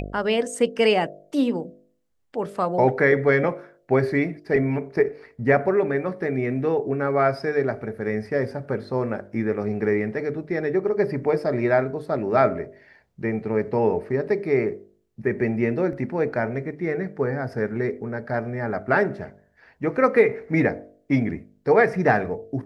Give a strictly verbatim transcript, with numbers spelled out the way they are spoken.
A ver, sé creativo, por favor. Ok, bueno, pues sí, se im- se- ya por lo menos teniendo una base de las preferencias de esas personas y de los ingredientes que tú tienes, yo creo que sí puede salir algo saludable dentro de todo. Fíjate que dependiendo del tipo de carne que tienes, puedes hacerle una carne a la plancha. Yo creo que, mira, Ingrid, te voy a decir algo.